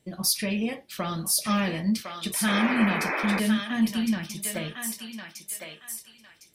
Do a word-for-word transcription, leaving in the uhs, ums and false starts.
in Australia, France, Ireland, Japan, United Kingdom, and the United States.